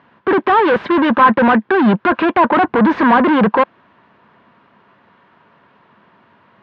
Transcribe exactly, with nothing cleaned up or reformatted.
இப்படித்தான் எஸ்பிபி பாட்டு மட்டும் இப்ப கேட்டா கூட புதுசு மாதிரி இருக்கும்.